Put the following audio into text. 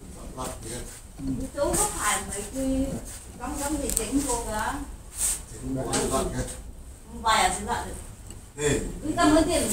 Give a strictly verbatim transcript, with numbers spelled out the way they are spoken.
Chú có phải mấy cái công công gì chính cô cả? Chính là vài à chính là được. Ê, cái tâm mới tiền